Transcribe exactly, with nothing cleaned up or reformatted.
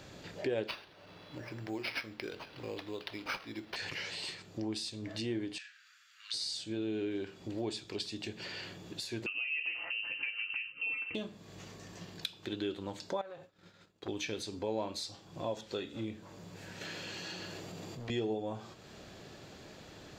пять. Значит, больше, чем пять. Раз, два, три, четыре, пять, шесть, восемь, девять. Све... восемь, простите. Света... Передает она в пале. Получается баланс авто и белого.